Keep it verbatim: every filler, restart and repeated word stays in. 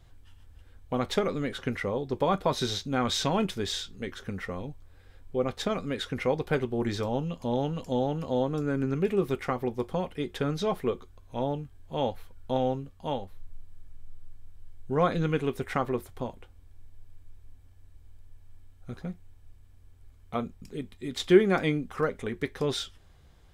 When I turn up the mix control, the bypass is now assigned to this mix control. When I turn up the mix control, the pedal board is on, on, on, on, and then in the middle of the travel of the pot, it turns off. Look, on, off, on, off. Right in the middle of the travel of the pot. Okay? And it, it's doing that incorrectly because